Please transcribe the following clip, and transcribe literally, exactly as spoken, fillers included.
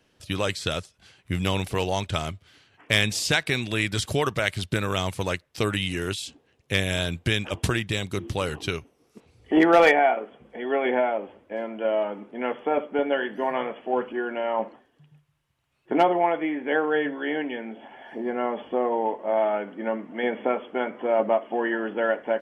You like Seth. You've known him for a long time. And secondly, this quarterback has been around for like thirty years and been a pretty damn good player, too. He really has. He really has. And, uh, you know, Seth's been there. He's going on his fourth year now. It's another one of these air raid reunions, you know. So, uh, you know, me and Seth spent uh, about four years there at Texas.